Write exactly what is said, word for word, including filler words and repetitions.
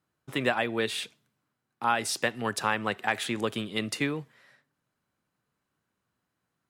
something that I wish I spent more time like actually looking into